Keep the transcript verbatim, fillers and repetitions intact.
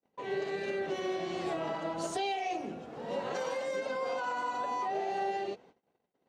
Sing!